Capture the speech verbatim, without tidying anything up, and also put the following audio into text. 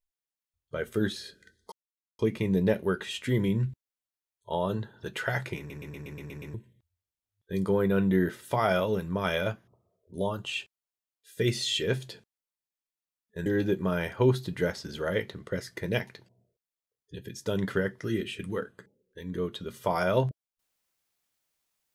by first clicking the network streaming on the tracking, then going under File in Maya, launch FaceShift, ensure that my host address is right and press connect. And if it's done correctly, it should work. Then go to the File,